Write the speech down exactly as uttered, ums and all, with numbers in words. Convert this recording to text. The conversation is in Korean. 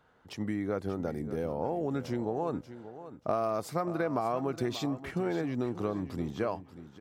준비가 되는 날인데요. 오늘 주인공은 아, 사람들의 마음을 대신 표현해주는 그런 분이죠.